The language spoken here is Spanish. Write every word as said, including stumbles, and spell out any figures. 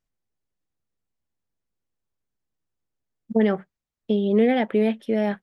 Bueno, eh, no era la primera vez que iba